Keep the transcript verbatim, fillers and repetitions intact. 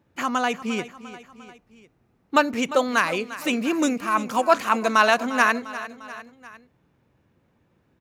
ทำอะไรผิดมันผิดตรงไหนสิ่งที่มึงทำเขาก็ทำกันมาแล้วทั้งนั้น